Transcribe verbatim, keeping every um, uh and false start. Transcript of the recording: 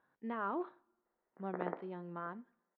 "Now," murmured the young man.